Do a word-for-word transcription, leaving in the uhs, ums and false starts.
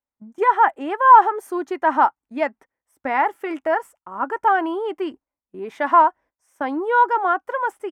अद्यः एव अहं सूचितः यत् स्पेर् फिल्टर्स् आगतानि इति। एषः संयोगमात्रम् अस्ति।